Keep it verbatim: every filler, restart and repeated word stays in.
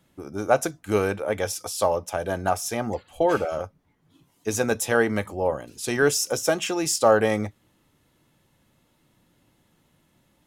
That's a good, I guess, a solid tight end. Now Sam Laporta is in the Terry McLaurin. So you're essentially starting